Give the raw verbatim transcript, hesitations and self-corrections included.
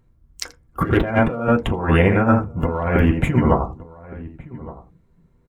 Crittanta torreyana variety Puma.